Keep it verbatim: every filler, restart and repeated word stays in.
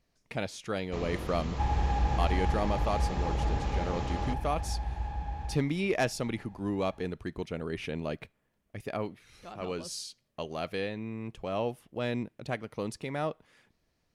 kind of straying away from audio drama thoughts and more just into general Dooku thoughts. To me, as somebody who grew up in the prequel generation, like I, th- I, I was eleven, twelve when Attack of the Clones came out.